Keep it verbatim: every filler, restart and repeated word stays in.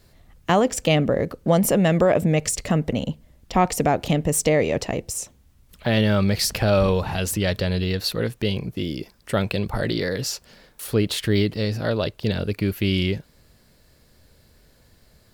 Alex Gamberg, once a member of Mixed Company, talks about campus stereotypes. I know Mixed Co has the identity of sort of being the drunken partiers. Fleet Street is, are like, you know, the goofy